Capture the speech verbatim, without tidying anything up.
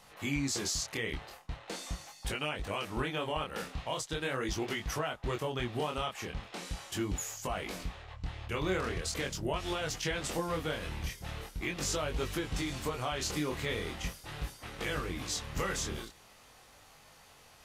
He's escaped. Tonight on Ring of Honor, Austin Aries will be trapped with only one option: to fight. Delirious gets one last chance for revenge. Inside the fifteen foot high steel cage, Aries versus